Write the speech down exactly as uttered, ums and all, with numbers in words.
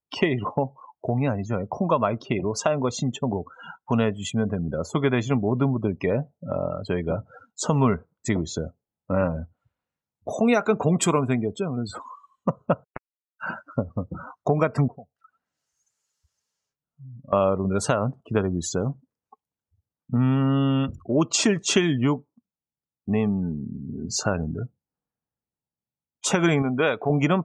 K로 공이 아니죠. 콩과 마이케이로 사연과 신청곡 보내주시면 됩니다. 소개되시는 모든 분들께 어, 저희가 선물 드리고 있어요. 네. 콩이 약간 공처럼 생겼죠. 그래서 공 같은 콩. 아, 여러분들의 사연 기다리고 있어요. 음, 오칠칠육 님 사연인데. 책을 읽는데 공기는